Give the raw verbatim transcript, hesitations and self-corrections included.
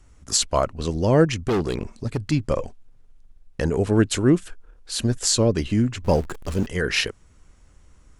The spot was a large building like a depot, and over its roof, Smith saw the huge bulk of an airship.